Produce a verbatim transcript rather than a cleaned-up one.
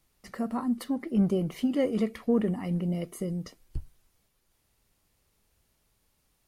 Körperanzug, in den viele Elektroden eingenäht sind.